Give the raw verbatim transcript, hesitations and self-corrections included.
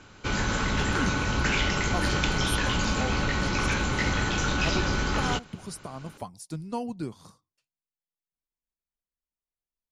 hebben totaal toegestane vangsten nodig.